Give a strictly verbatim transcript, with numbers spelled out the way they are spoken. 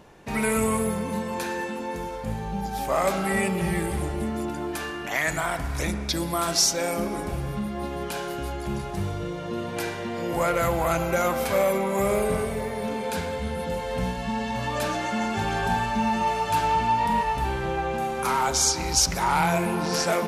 Blue for me and you, and I think to myself, what a wonderful world. I see skies of